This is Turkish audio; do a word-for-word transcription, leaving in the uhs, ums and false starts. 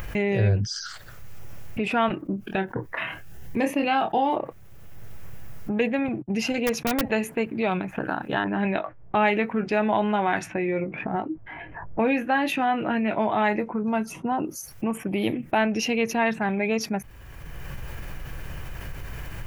Ee, Evet. Şu an bir dakika. Mesela o benim dişe geçmemi destekliyor mesela. Yani hani aile kuracağımı onunla varsayıyorum şu an. O yüzden şu an hani o aile kurma açısından nasıl diyeyim? Ben dişe geçersem de geçmesem